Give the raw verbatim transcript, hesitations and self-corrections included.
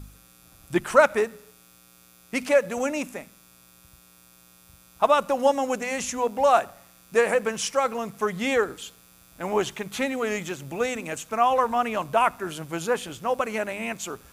decrepit. He can't do anything. How about the woman with the issue of blood that had been struggling for years and was continually just bleeding, had spent all her money on doctors and physicians. Nobody had an answer